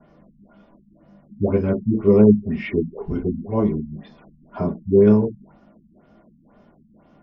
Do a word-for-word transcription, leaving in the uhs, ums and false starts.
When a good relationship with employees has real